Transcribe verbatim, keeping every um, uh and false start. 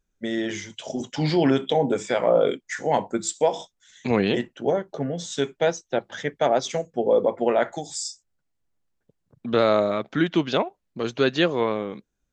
mais je trouve toujours le temps de faire, euh, tu vois, un peu de sport. Oui. Et toi, comment se passe ta préparation pour, euh, bah, pour la course? Bah, plutôt bien. Bah, je dois dire.